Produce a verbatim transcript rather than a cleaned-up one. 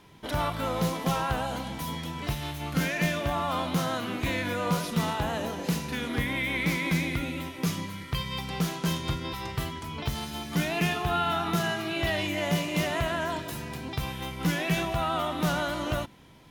Talk a while, pretty woman, give your smile to me. Pretty woman, yeah, yeah, yeah. Pretty woman, look.